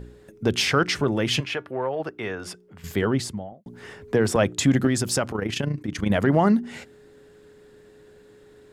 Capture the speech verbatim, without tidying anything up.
The church relationship world is very small. There's like two degrees of separation between everyone.